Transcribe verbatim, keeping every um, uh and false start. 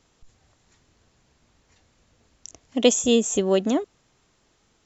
россия сегодня